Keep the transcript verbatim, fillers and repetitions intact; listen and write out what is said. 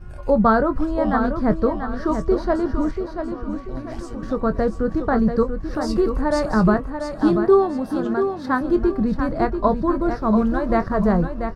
ও বারো ভূঁইয়া নামে খ্যাত শক্তিশালী পোষকতায় প্রতিপালিত সঙ্গীত ধারায় আবার হিন্দু ও মুসলমান সাংগীতিক রীতির এক অপূর্ব সমন্বয় দেখা যায়।